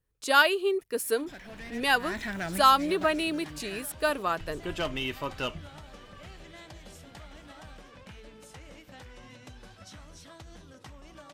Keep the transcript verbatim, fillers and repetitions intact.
چایہِ ہِنٛدؠ قٕسٕم, مٮ۪وٕ, ژامنہِ بَنیمٕتؠ چیٖز کَر واتن؟